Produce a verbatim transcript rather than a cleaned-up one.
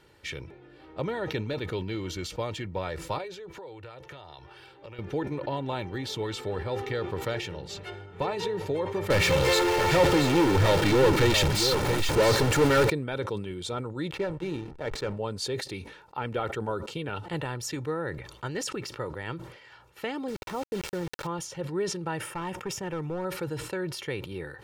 American Medical News is sponsored by Pfizer Pro dot com, an important online resource for healthcare professionals. Pfizer for Professionals, helping you help your patients. Welcome to American Medical News on ReachMD X M one sixty. I'm Doctor Mark Kina. And I'm Sue Berg. On this week's program, family health insurance costs have risen by five percent or more for the third straight year.